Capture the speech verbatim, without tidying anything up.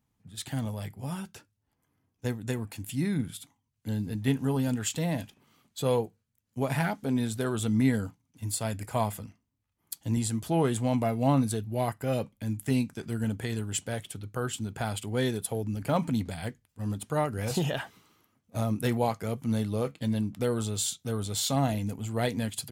Just kind of like, what? They were, they were confused and, and didn't really understand. So what happened is there was a mirror inside the coffin. And these employees, one by one, as they'd walk up and think that they're going to pay their respects to the person that passed away that's holding the company back from its progress. Yeah. Um, they walk up and they look, and then there was a, there was a sign that was right next to the